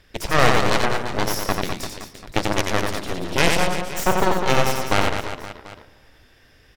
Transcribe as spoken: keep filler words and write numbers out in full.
It's hard to learn this speed, because when it comes to communication, simple as